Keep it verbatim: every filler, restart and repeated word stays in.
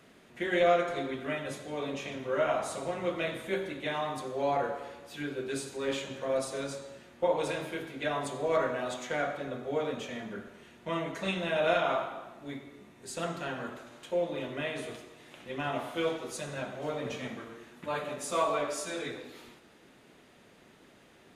Periodically, we drain this boiling chamber out. So when we make fifty gallons of water through the distillation process, what was in fifty gallons of water now is trapped in the boiling chamber. When we clean that out, we sometimes are totally amazed with the amount of filth that's in that boiling chamber. Like in Salt Lake City,